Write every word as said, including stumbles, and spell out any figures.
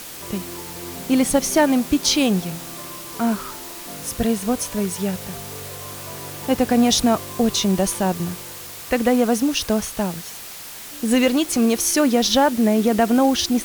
или с овсяным печеньем. Ах, с производства изъято. Это, конечно, очень досадно. Тогда я возьму, что осталось. Заверните мне все, я жадная, я давно уж не